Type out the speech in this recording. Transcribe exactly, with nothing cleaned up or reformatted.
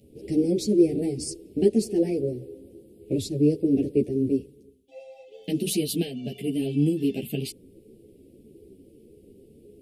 que no en sabia res. Va tastar l'aigua, però s'havia convertit en vi. Entusiasmat va cridar al nuvi per felicitar.